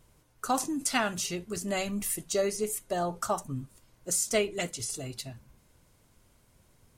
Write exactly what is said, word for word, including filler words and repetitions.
Cotton Township was named for Joseph Bell Cotton, a state legislator.